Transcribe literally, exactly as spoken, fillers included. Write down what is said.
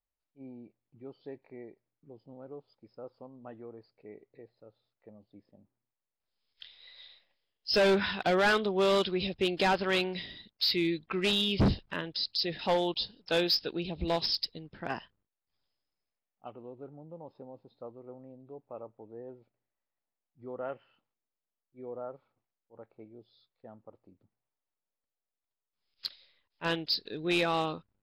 Y yo sé que los números quizás son mayores que esas que nos dicen. So around the world we have been gathering to grieve and to hold those that we have lost in prayer. Alrededor del mundo nos hemos estado reuniendo para poder llorar y orar por aquellos que han partido. And we are